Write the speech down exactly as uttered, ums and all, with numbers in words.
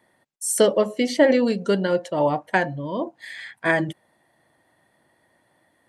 So officially we go now to our panel and